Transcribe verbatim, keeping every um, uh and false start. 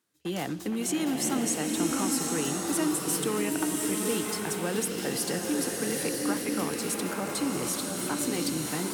p m, the Museum of Somerset on Castle Green presents the story of Alfred Leet. As well as the poster, he was a prolific graphic artist and cartoonist, a fascinating event